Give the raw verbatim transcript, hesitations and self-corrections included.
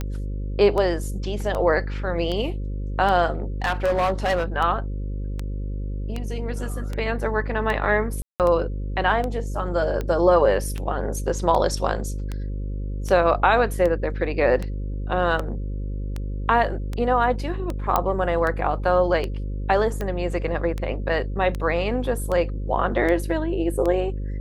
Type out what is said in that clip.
it was decent work for me um, after a long time of not using resistance right. bands or working on my arms. So, and I'm just on the, the lowest ones, the smallest ones. So I would say that they're pretty good. Um, I, you know, I do have a problem when I work out though. Like I listen to music and everything, but my brain just like wanders really easily.